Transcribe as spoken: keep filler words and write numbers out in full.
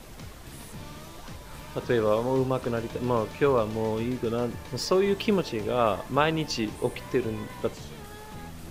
例えばもう上手くなりたい、まあ今日はもういいかな、そういう気持ちが毎日起きてるんだ